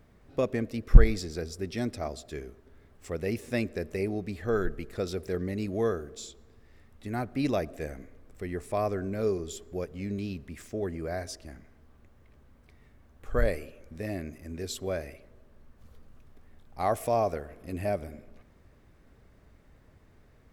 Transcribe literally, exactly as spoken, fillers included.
up empty praises as the Gentiles do, for they think that they will be heard because of their many words. Do not be like them, for your Father knows what you need before you ask him. Pray, then, in this way. Our Father in heaven,